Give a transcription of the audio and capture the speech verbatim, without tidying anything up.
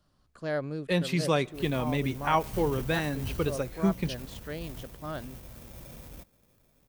Clara moved and she's like, you know, maybe out for revenge, but it's like, who can... strange a pun.